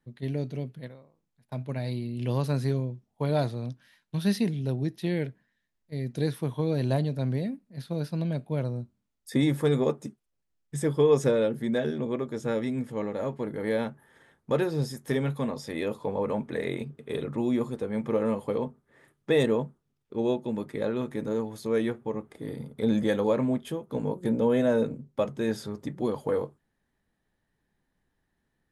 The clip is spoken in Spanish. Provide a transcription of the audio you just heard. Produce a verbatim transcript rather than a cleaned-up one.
que el otro, pero están por ahí. Y los dos han sido juegazos, ¿no? No sé si el The Witcher eh, tres fue juego del año también. Eso, eso no me acuerdo. Sí, fue el GOTY. Ese juego, o sea, al final me acuerdo que estaba bien infravalorado porque había varios así streamers conocidos como Auronplay, el Rubio, que también probaron el juego, pero hubo como que algo que no les gustó a ellos porque el dialogar mucho como que no era parte de su tipo de juego.